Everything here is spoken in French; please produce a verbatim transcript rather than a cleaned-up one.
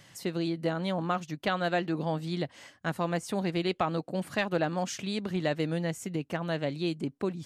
février dernier, en marge du carnaval de Granville. Information révélée par nos confrères de la Manche Libre, il avait menacé des carnavaliers et des policiers.